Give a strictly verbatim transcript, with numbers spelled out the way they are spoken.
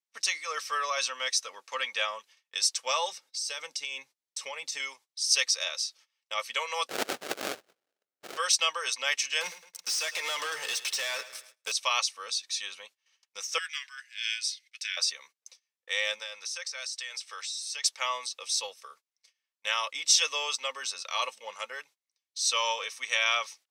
particular fertilizer mix that we're putting down is twelve, seventeen, twenty-two, six S. Now, if you don't know what the first number is nitrogen, the second number is potas- is phosphorus, excuse me. The third number is potassium. And then the six S stands for six pounds of sulfur. Now, each of those numbers is out of one hundred. So if we have